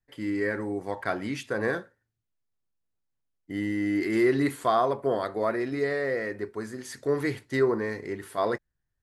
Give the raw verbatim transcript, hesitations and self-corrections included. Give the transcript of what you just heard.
que era o vocalista, né? E ele fala, bom, agora ele é, depois ele se converteu, né? Ele fala